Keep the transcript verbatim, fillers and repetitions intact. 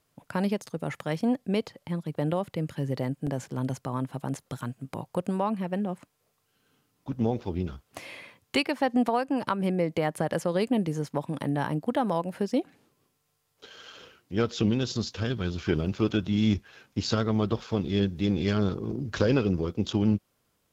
kann ich jetzt drüber sprechen mit Henrik Wendorf, dem Präsidenten des Landesbauernverbands Brandenburg. Guten Morgen, Herr Wendorf. Guten Morgen, Frau Wiener. Dicke, fetten Wolken am Himmel derzeit. Es soll regnen dieses Wochenende. Ein guter Morgen für Sie? Ja, zumindest teilweise für Landwirte, die, ich sage mal, doch von eher, den eher kleineren Wolkenzonen